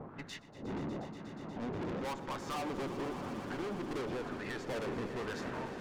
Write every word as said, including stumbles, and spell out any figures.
Nós passamos a ter um grande projeto de restauração florestal.